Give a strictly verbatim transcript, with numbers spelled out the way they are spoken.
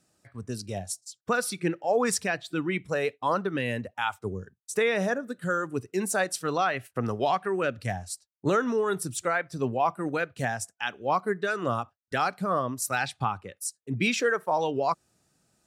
with his guests. Plus, you can always catch the replay on demand afterward. Stay ahead of the curve with Insights for Life from the Walker Webcast. Learn more and subscribe to the Walker Webcast at walker dunlop dot com slash pockets. And be sure to follow Walker